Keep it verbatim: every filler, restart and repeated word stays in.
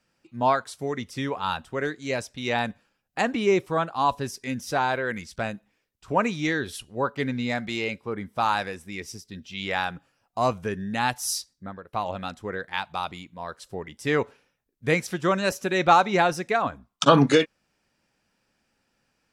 Marks forty-two on Twitter, E S P N, N B A front office insider, and he spent twenty years working in the N B A, including five as the assistant G M of the Nets. Remember to follow him on Twitter at Bobby Marks forty-two. Thanks for joining us today, Bobby. How's it going? I'm good.